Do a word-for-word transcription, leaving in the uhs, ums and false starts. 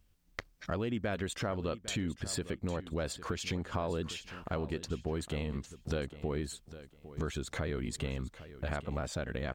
Our Lady Badgers traveled up to Pacific Northwest Christian College. I will get to the boys game, the boys versus Coyotes game that happened last Saturday